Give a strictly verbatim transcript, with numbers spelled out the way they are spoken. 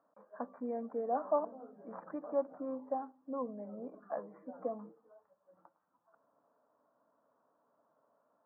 hakiyongeraho ijwi rye ryiza n'ubumenyi abifitemo.